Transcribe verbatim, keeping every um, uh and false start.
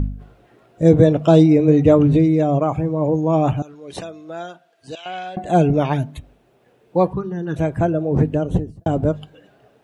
ابن قيم الجوزية رحمه الله المسمى زاد المعاد. وكنا نتكلم في الدرس السابق